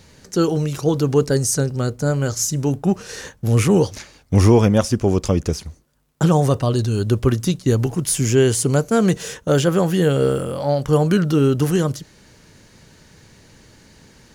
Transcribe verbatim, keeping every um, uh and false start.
Au micro de Bretagne cinq Matin, merci beaucoup. Bonjour. Bonjour et merci pour votre invitation. Alors on va parler de, de politique, il y a beaucoup de sujets ce matin, mais euh, j'avais envie euh, en préambule de, d'ouvrir un petit peu